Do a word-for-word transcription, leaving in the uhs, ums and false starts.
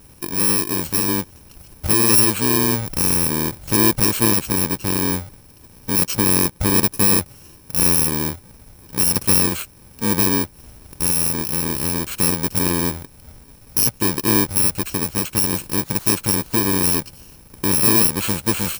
This is, this is